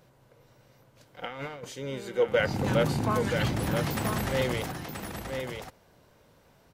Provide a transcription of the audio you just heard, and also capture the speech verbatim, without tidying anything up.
I don't know. She needs to go back to lessons. Go back to lessons. Maybe. Maybe.